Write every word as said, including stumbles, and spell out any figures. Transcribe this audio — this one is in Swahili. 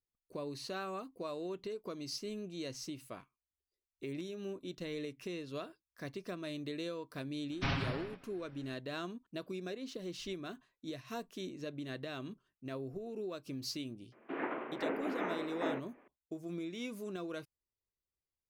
kwa usawa kwa wote kwa misingi ya sifa. Elimu itaelekezwa katika maendeleo kamili ya utu wa binadamu na kuimarisha heshima ya haki za binadamu na uhuru wa kimsingi. Itakuza maelewano, uvumilivu na urafiki